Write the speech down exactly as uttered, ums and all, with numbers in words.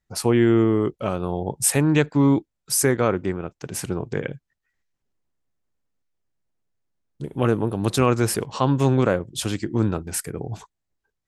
そういう、あの、戦略性があるゲームだったりするので、ねまあ、でもなんかもちろんあれですよ。半分ぐらいは正直運なんですけど、